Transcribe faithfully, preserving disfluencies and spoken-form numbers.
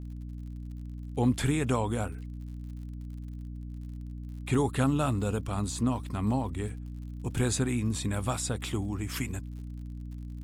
Om tre dagar. Kråkan landade på hans nakna mage och pressade in sina vassa klor i skinnet.